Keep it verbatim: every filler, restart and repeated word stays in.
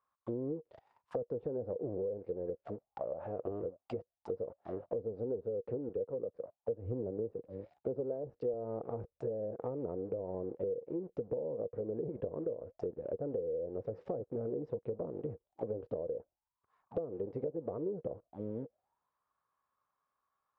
Mm. För att då känner jag så, åh, äntligen är det fotboll och här mm. och gött och så. Mm. Och så, så nu så kunde jag kolla också. Det var så himla mysigt. Mm. Men så läste jag att eh, annan dagen är inte bara Premier League-dagen då tidigare, utan det är någon slags fight mellan ishockey och bandy. Och vem står det? Bandyn tycker att det är bandyns dag. Mm.